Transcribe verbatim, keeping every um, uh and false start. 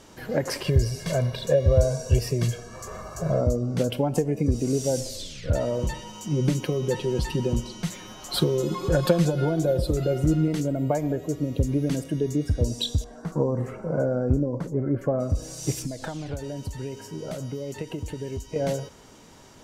excuse I'd ever received. Uh, that once everything is delivered, uh, you're being told that you're a student. So at times I'd wonder, so does it mean when I'm buying the equipment I'm given a student discount? Or, uh, you know, if, if, uh, if my camera lens breaks, uh, do I take it to the repair